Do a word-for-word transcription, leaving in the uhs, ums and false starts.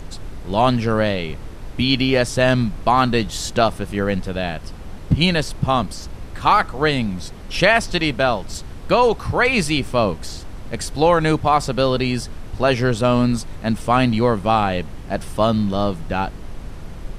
lingerie, B D S M bondage stuff if you're into that, penis pumps, cock rings, chastity belts. Go crazy, folks. Explore new possibilities, pleasure zones, and find your vibe at fun love dot com.